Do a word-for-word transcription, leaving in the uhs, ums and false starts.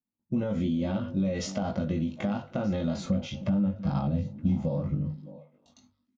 Una via le è stata dedicata nella sua città natale, Livorno.